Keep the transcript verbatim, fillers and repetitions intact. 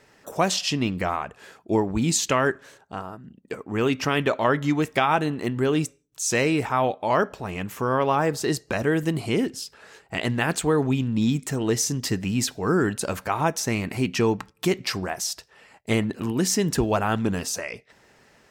questioning God, or we start um, really trying to argue with God and, and really say how our plan for our lives is better than His. And that's where we need to listen to these words of God saying, hey, Job, get dressed and listen to what I'm going to say.